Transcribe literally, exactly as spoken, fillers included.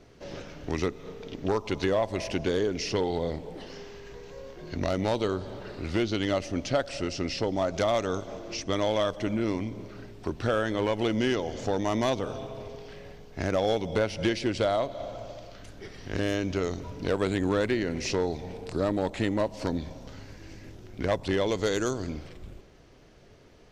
was at worked at the office today, and so uh, and my mother is visiting us from Texas, and so my daughter spent all afternoon preparing a lovely meal for my mother. I had all the best dishes out and uh, everything ready, and so Grandma came up from up the elevator and